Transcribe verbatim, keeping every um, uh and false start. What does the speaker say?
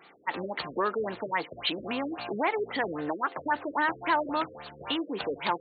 That next burger and fries cheat meal, ready to not have to ask how it looks? Easy says health